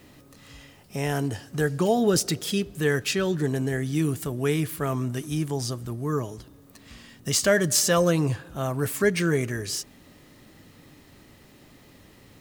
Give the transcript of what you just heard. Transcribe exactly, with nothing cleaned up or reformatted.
And their goal was to keep their children and their youth away from the evils of the world. They started selling uh, refrigerators.